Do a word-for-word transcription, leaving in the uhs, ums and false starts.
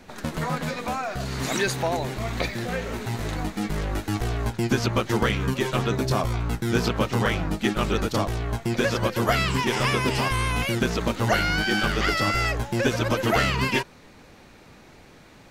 I'm just following. There's a bunch of rain, get under the top. There's a bunch of rain, get under the top. There's a bunch of rain, get under the top. There's a bunch of rain, get under the top. There's a bunch of rain, get